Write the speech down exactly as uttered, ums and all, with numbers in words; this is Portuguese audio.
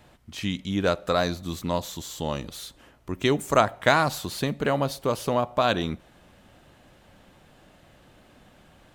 de ir atrás dos nossos sonhos. Porque o fracasso sempre é uma situação aparente.